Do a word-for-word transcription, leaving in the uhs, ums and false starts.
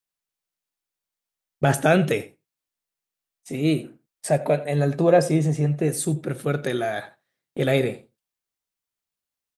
Bastante, sí. O sea, cua- en la altura sí se siente súper fuerte la, el aire.